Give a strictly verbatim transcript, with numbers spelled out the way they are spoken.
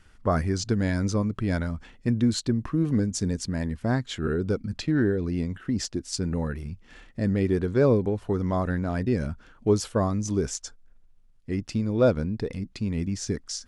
by his demands on the piano induced improvements in its manufacture that materially increased its sonority and made it available for the modern idea was Franz Liszt, eighteen eleven to eighteen eighty-six.